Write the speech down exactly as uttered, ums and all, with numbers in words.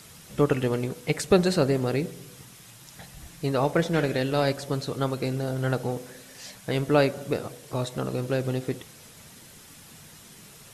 Total revenue. Expenses அதே மாதிரி இந்த ஆப்ரேஷன் நடக்கிற எல்லா எக்ஸ்பென்ஸும் நமக்கு என்ன நடக்கும், எம்ப்ளாயி காஸ்ட் நடக்கும், எம்ப்ளாயி பெனிஃபிட்,